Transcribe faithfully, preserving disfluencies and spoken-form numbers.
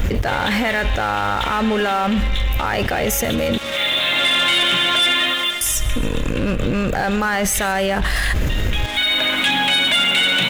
Pitää herätä aamulla aikaisemmin maissa ja